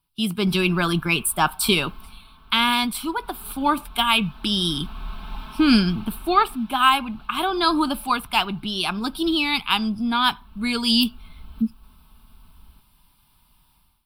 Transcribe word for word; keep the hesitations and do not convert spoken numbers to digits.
He's been doing really great stuff too. And who would the fourth guy be? Hmm, the fourth guy would, I don't know who the fourth guy would be. I'm looking here and I'm not really